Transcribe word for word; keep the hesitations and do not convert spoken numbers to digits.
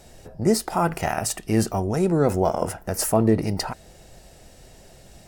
This podcast is a labor of love that's funded entirely